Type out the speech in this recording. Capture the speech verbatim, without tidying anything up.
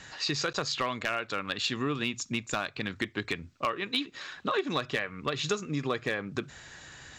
she's such a strong character, and like she really needs needs that kind of good booking, or you know, not even like um like she doesn't need like um the